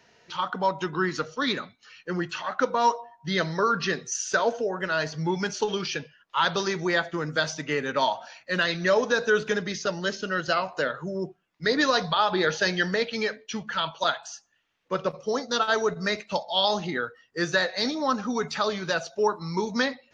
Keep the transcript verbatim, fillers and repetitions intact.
talk about degrees of freedom and we talk about the emergent self-organized movement solution, I believe we have to investigate it all. And I know that there's going to be some listeners out there who maybe like Bobby are saying you're making it too complex. But the point that I would make to all here is that anyone who would tell you that sport movement